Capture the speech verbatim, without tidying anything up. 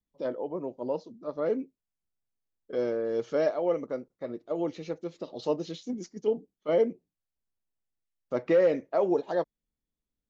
بتاع الاوبن وخلاص وبتاع فاهم. آه، فاول ما كان كانت اول شاشه بتفتح قصاد شاشه الديسك توب فاهم. فكان اول حاجه